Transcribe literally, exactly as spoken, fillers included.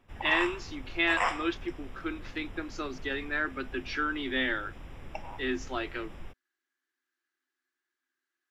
ends, you can't, most people couldn't think themselves getting there, but the journey there is like a